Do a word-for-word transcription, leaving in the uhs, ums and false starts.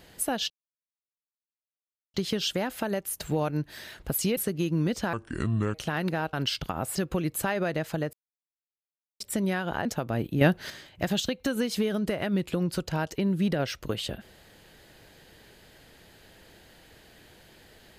Stiche schwer verletzt worden. Passierte gegen Mittag in der Kleingartenstraße. Polizei bei der Verletzten sechzehn Jahre Alter bei ihr. Er verstrickte sich während der Ermittlungen zur Tat in Widersprüche.